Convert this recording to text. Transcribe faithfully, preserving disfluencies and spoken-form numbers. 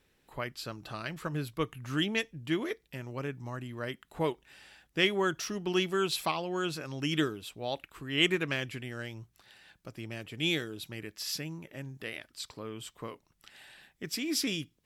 quite some time. From his book, Dream It, Do It. And what did Marty write? Quote, "They were true believers, followers, and leaders. Walt created Imagineering, but the Imagineers made it sing and dance." Close quote. It's easy